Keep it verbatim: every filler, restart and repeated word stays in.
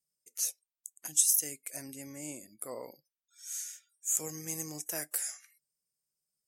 I just take M D M A and go for minimal tech.